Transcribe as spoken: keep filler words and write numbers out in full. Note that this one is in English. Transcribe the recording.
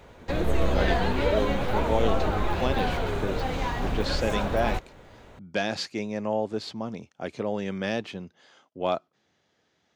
Oil to replenish because we're just sitting back, basking in all this money. I could only imagine what